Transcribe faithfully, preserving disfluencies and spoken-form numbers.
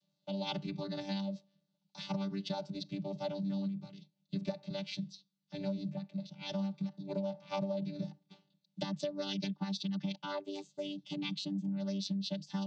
a lot of people are going to have. How do I reach out to these people if I don't know anybody? You've got connections. I know you've got connections. I don't have connections. What do I, how do I do that? That's a really good question. Okay, obviously connections and relationships help.